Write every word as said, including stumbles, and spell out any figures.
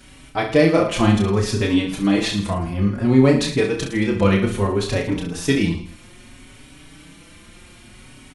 I gave up trying to elicit any information from him, and we went together to view the body before it was taken to the city.